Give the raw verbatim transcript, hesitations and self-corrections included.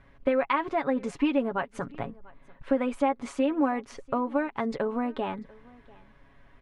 They were evidently disputing about something, for they said the same words over and over again.